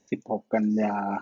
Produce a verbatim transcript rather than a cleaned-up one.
สิบหกกันยา